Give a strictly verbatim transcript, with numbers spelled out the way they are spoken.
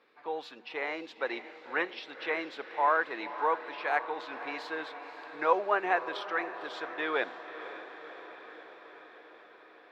And chains, but he wrenched the chains apart and he broke the shackles in pieces. No one had the strength to subdue him.